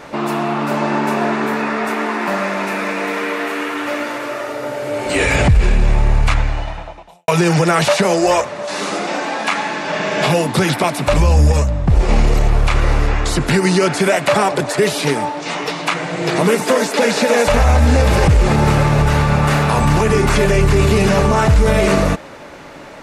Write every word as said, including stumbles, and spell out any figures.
Yeah. All in when I show up. Whole place about to blow up. Superior to that competition. I'm in first place, yeah, that's how I'm living. I'm with it till they thinking of my grave.